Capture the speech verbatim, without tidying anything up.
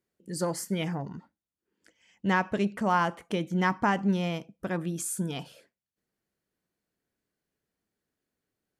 so snehom. Napríklad, keď napadne prvý sneh.